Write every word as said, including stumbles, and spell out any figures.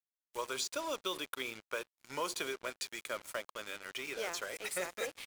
Well, there's still a Build It Green, but most of it went to become Franklin Energy. That's yeah, right. Exactly.